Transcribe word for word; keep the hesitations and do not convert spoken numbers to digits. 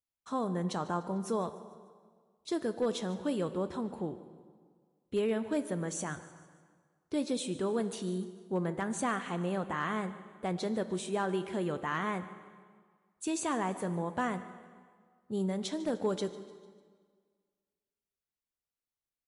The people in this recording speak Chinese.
后能找到工作。这个过程会有多痛苦？别人会怎么想？对这许多问题，我们当下还没有答案，但真的不需要立刻有答案。接下来怎么办？你能撑得过这